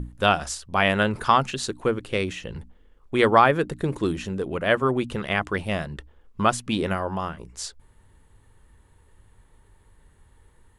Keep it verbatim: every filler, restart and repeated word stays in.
Thus, by an unconscious equivocation, we arrive at the conclusion that whatever we can apprehend must be in our minds.